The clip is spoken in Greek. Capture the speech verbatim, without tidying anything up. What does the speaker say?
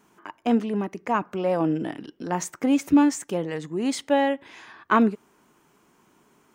εμβληματικά πλέον Last Christmas, Careless Whisper, I'm